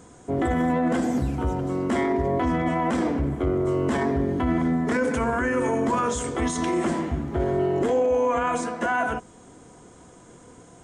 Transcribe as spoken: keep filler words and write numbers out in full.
If the river was whiskey, oh, I was a diving.